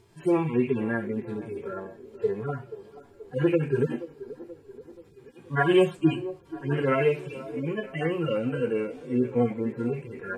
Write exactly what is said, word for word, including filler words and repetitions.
விஷயம் இருக்குது என்ன அப்படின்னு சொல்லி கேட்குறாங்க. சரிங்களா, அதுக்கடுத்தது நிறைய ஸ்கீம், இதுக்கு நிறைய ஸ்கீம் என்ன டைம்ல வந்து அது இருக்கும் அப்படின்னு சொல்லி கேட்குறாங்க.